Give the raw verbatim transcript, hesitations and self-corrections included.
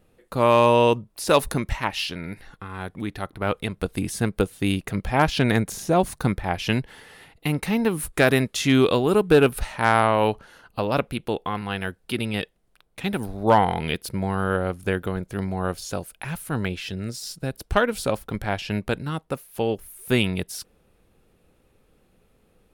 called self-compassion. Uh, we talked about empathy, sympathy, compassion, and self-compassion, and kind of got into a little bit of how a lot of people online are getting it kind of wrong. It's more of they're going through more of self-affirmations. That's part of self-compassion, but not the full thing. It's